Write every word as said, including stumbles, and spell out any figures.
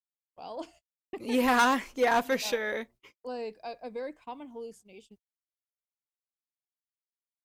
well. Yeah, yeah, for uh, sure. Like, a, a very common hallucination